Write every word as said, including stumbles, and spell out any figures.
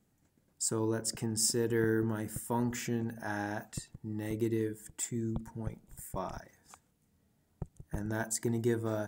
So let's consider my function at negative two point five. And that's going to give us